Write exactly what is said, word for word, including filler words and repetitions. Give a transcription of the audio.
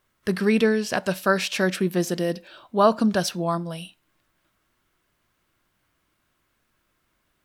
The greeters at the first church we visited welcomed us warmly.